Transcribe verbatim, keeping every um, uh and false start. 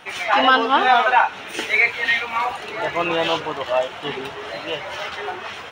কিমান হয়? এশ নিৰানব্বৈ টকা এক কেজি।